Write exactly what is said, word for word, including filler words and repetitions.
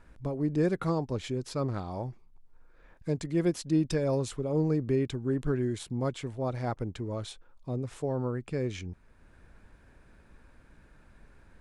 but we did accomplish it somehow, and to give its details would only be to reproduce much of what happened to us on the former occasion.